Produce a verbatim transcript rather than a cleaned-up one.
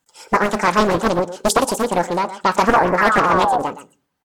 با آنکه کارهای مهمتری بود، بیشتر چیزهایی که رخ میداد رفتارها و الگوهای کم اهمیتی بودند.